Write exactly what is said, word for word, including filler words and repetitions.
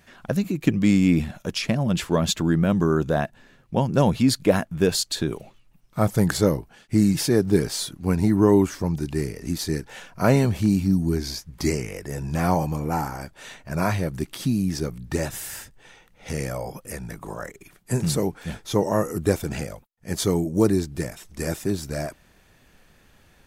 I think it can be a challenge for us to remember that, well, no, he's got this too. I think so. He said this when he rose from the dead. He said, I am he who was dead, and now I'm alive, and I have the keys of death, hell, and the grave. And mm, so, yeah. so our death and hell. And so what is death? Death is that